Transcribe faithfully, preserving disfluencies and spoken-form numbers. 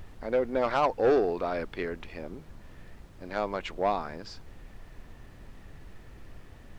I don't know how old I appeared to him, and how much wise.